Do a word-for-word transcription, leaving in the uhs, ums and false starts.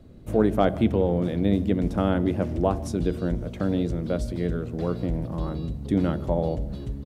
forty-five people in any given time. We have lots of different attorneys and investigators working on do not call